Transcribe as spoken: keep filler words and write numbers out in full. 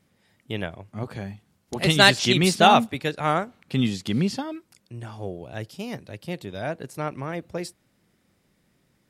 You know. Okay. Well, can it's you not just cheap give me stuff some? Because, huh? Can you just give me some? No, I can't. I can't do that. It's not my place.